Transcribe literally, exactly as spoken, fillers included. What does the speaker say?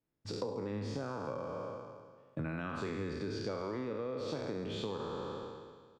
opening salvo and announcing his discovery of a second sorter.